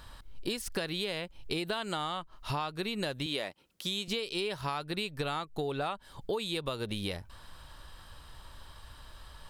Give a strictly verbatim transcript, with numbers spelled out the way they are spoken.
इस करियै एह्‌दा नांऽ हागरी नदी ऐ की जे एह् हागरी ग्रांऽ कोला होइयै बगदी ऐ।